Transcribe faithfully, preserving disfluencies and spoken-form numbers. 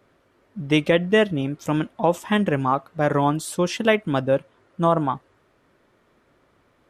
They get their name from an offhand remark by Ron's socialite mother, Norma.